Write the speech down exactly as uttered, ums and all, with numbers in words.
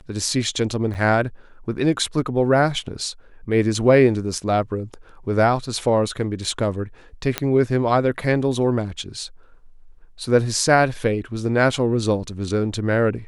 The deceased gentleman had, with inexplicable rashness, made his way into this labyrinth, without, as far as can be discovered, taking with him either candles or matches, so that his sad fate was the natural result of his own temerity.